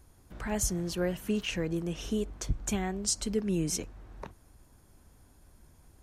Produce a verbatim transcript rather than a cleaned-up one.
Presents were featured in the hit "Dance to the Music".